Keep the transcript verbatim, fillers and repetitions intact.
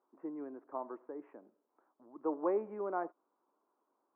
continue in this conversation. The way you and I